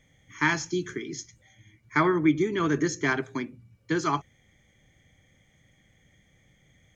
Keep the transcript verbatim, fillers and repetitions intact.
has decreased. However, we do know that this data point does offer